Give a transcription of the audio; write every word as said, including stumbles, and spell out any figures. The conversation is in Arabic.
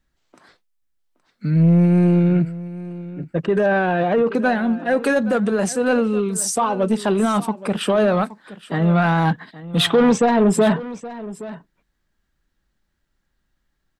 امم انت كده. ايوه كده يا عم، ايوه كده، ابدأ بالأسئلة الصعبة دي، خلينا افكر شوية بقى. يعني ما مش كله سهل سهل.